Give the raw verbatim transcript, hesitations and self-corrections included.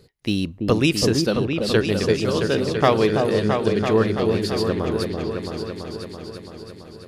the belief system of certain individuals, and probably the majority belief system on this planet.